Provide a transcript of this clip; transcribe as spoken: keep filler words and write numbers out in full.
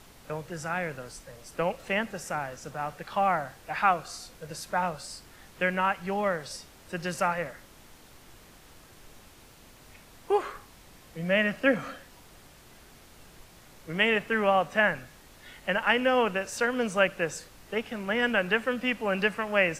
Don't desire those things. Don't fantasize about the car, the house, or the spouse. They're not yours to desire. Whew, we made it through. We made it through all ten. And I know that sermons like this, they can land on different people in different ways.